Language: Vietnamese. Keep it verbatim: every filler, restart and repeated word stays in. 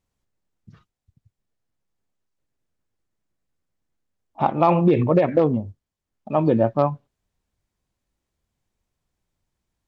Hạ Long biển có đẹp đâu nhỉ? Hạ Long biển đẹp không?